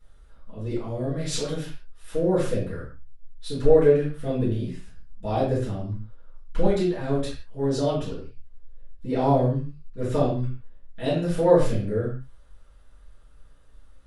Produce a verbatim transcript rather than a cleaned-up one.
of the arm, a sort of forefinger, supported from beneath by the thumb, pointed out horizontally. The arm, the thumb, and the forefinger